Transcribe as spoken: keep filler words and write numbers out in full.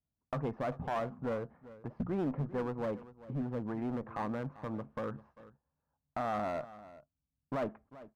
Okay, so I paused the the screen because there was like he was like reading the comments from the first uh like like